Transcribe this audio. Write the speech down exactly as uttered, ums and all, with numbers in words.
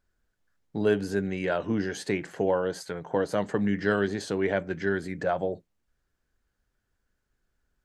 lives in the uh, Hoosier State Forest. And, of course, I'm from New Jersey, so we have the Jersey Devil.